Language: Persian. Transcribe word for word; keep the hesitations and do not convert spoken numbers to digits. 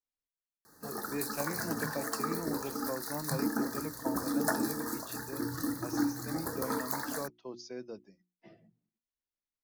بهترین متفکرین و مدل‌سازان و یک مدل کاملا جالب و پیچیده از سیستمی داینامیک را توسعه داده‌ایم.